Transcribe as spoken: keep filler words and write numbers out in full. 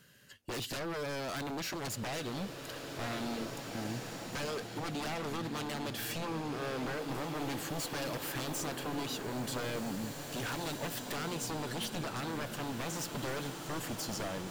Ja, ich glaube, eine Mischung aus beidem. Ähm, weil über die Jahre redet man ja mit vielen äh, Leuten rund um den Fußball, auch Fans natürlich, und ähm, die haben dann oft gar nicht so eine richtige Ahnung davon, was es bedeutet, Profi zu sein.